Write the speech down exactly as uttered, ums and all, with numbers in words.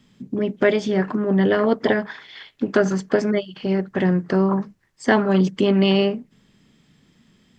muy parecida como una a la otra. Entonces, pues me dije, de pronto Samuel tiene